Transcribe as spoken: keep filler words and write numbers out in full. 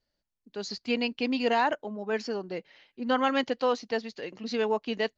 Entonces tienen que migrar o moverse donde, y normalmente todos, si te has visto, inclusive Walking Dead,